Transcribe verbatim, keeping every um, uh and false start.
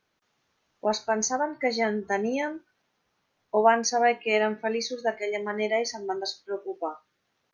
O es pensaven que ja en tenien, o van saber que eren feliços d'aquella manera i se'n van despreocupar.